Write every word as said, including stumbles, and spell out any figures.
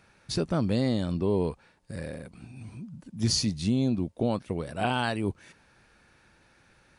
Você também andou é, decidindo contra o erário.